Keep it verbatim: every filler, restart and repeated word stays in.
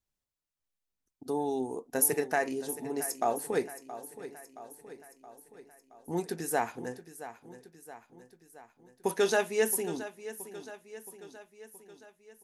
do, da Secretaria de Municipal, foi. Muito bizarro, né? Porque eu já vi assim,